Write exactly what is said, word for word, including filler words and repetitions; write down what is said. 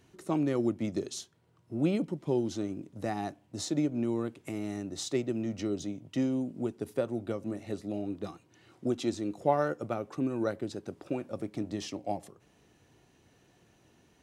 Thumbnail would be this. We are proposing that the city of Newark and the state of New Jersey do what the federal government has long done, which is inquire about criminal records at the point of a conditional offer.